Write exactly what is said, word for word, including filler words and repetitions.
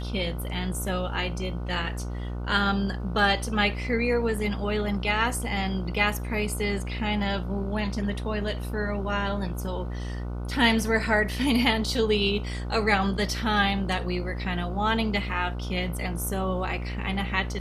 kids, and so I did that. Um, but my career was in oil and gas, and gas prices kind of went in the toilet for a while, and so times were hard financially around the time that we were kind of wanting to have kids, and so I kind of had to